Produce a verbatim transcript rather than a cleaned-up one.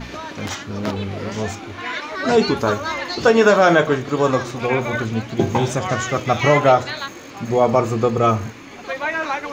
No i tutaj. Tutaj nie dawałem jakoś grubonoksu do bo też w niektórych miejscach, na przykład na progach była bardzo dobra